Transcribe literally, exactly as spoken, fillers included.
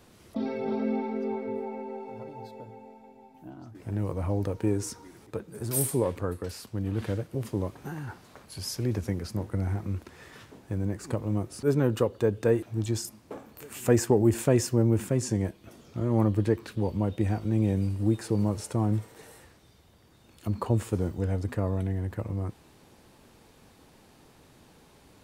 I know what the hold-up is, but there's an awful lot of progress when you look at it, awful lot. Ah, it's just silly to think it's not going to happen in the next couple of months. There's no drop-dead date. We just face what we face when we're facing it. I don't want to predict what might be happening in weeks or months' time. I'm confident we'll have the car running in a couple of months.